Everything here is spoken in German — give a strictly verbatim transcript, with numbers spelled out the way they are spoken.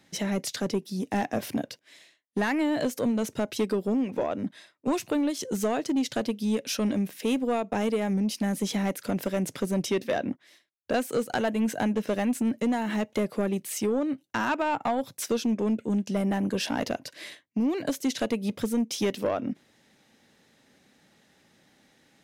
Sicherheitsstrategie eröffnet. Lange ist um das Papier gerungen worden. Ursprünglich sollte die Strategie schon im Februar bei der Münchner Sicherheitskonferenz präsentiert werden. Das ist allerdings an Differenzen innerhalb der Koalition, aber auch zwischen Bund und Ländern gescheitert. Nun ist die Strategie präsentiert worden.